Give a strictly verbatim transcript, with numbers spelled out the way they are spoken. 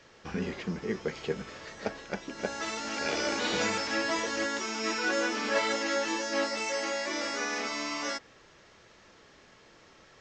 You can be wicked.